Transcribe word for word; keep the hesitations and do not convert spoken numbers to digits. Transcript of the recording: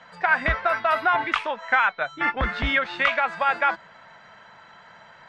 Carreta das naves socata, um dia eu chego às vagabundas.